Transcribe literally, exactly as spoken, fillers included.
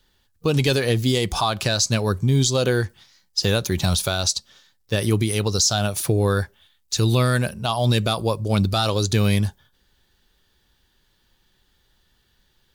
putting together a V A Podcast Network newsletter, say that three times fast, that you'll be able to sign up for to learn not only about what Born the Battle is doing,